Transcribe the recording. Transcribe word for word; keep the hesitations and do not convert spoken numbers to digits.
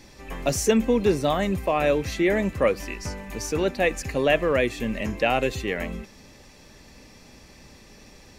A simple design file sharing process facilitates collaboration and data sharing.